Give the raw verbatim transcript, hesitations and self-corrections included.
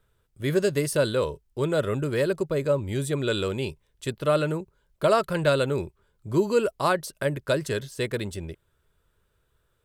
వివిధ దేశాల్లో ఉన్న రెండు వేలకు పైగా మ్యూజియంలలోని చిత్రాలను, కళాఖండాలను గూగుల్ ఆర్ట్స్ అండ్ కల్చర్ సేకరించింది.